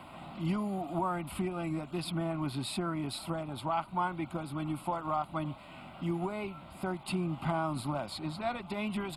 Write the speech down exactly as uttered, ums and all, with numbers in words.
you weren't feeling that this man was a serious threat as Rahman, because when you fought Rahman, you weighed thirteen pounds less. Is that a dangerous